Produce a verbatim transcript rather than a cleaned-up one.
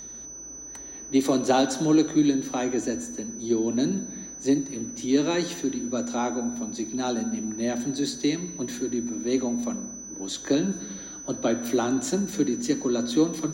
Die von Salzmolekülen freigesetzten Ionen sind im Tierreich für die Übertragung von Signalen im Nervensystem und für die Bewegung von Muskeln und bei Pflanzen für die Zirkulation von